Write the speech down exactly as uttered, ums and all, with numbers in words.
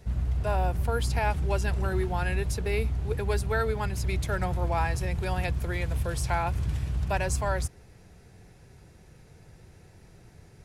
The first half wasn't where we wanted it to be. It was where we wanted it to be turnover-wise. I think we only had three in the first half. But as far as